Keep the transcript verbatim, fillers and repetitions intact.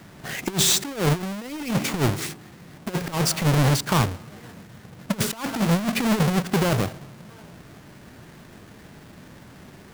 is still remaining proof that God's kingdom has come. The fact that we can rebuke the devil,